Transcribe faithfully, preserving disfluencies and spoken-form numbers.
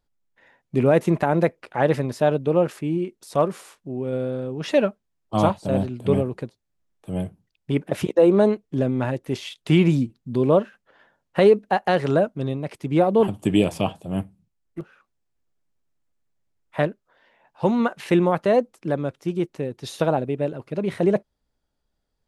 دلوقتي انت عندك عارف ان سعر الدولار فيه صرف و... وشراء، اه، صح؟ سعر تمام الدولار تمام وكده تمام. بيبقى فيه دايما لما هتشتري دولار هيبقى اغلى من انك تبيع دولار. هتبيع، صح، تمام. حلو. هم في المعتاد لما بتيجي ت- تشتغل على باي بال او كده بيخلي لك